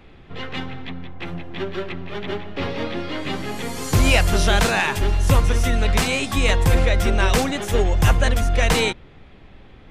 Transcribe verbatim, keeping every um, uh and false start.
Лето, жара, солнце сильно греет. Выходи на улицу, оторви скорей.